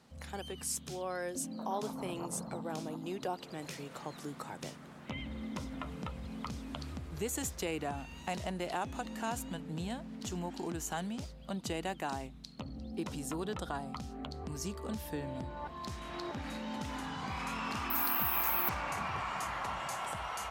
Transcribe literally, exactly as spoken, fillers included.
kind of explores all the things around my new documentary called Blue Carbon. This is Jada, ein N D R-Podcast mit mir, Jumoko Olusanmi und Jada Guy. Episode drei. Musik und Filme.